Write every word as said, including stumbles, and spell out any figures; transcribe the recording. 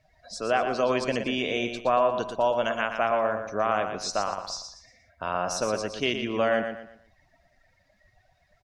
So that was always going to be a twelve to twelve and a half hour drive with stops. Uh, so as a kid, you learn